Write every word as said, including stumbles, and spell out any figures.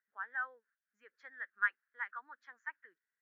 Quá lâu, Diệp Trân lật mạnh, lại có một trang sách từ